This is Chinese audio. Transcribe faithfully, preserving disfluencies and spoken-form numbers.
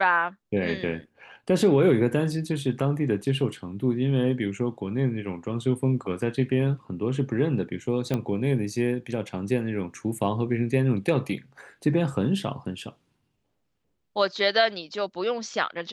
吧？对对。嗯但是我有一个担心，就是当地的接受程度，因为比如说国内的那种装修风格，在这边很多是不认的。比如说像国内的一些比较常见的那种厨房和卫生间那种吊顶，这边很少很少。我觉得你就不用想着